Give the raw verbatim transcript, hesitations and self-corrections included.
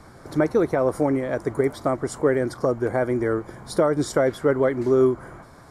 Temecula, California, at the Grape Stomper Square Dance Club, they're having their Stars and Stripes, Red, White, and Blue